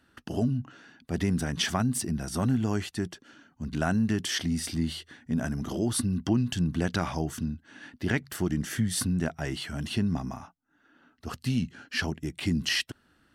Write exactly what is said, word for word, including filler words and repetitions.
Sprung, bei dem sein Schwanz in der Sonne leuchtet und landet schließlich in einem großen, bunten Blätterhaufen direkt vor den Füßen der Eichhörnchen-Mama. Doch die schaut ihr Kind